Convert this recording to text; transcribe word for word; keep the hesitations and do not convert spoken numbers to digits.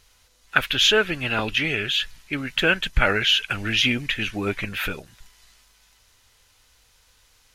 After serving in Algiers, he returned to Paris and resumed his work in film.